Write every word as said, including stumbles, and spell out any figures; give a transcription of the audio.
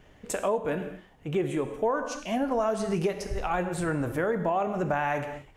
To open, it gives you a porch and it allows you to get to the items that are in the very bottom of the bag